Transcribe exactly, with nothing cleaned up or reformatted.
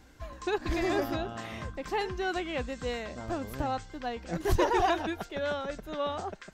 感情だけが出て多分伝わってないからなんですけどいつも